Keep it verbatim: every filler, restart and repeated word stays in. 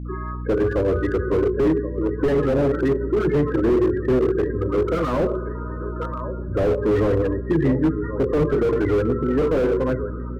Trazer uma dica para vocês. Se você ainda não fez, por gentileza, inscreva-se no meu canal, dá o seu joinha nesse vídeo, conforme você der o seu joinha nesse vídeo, aparece como é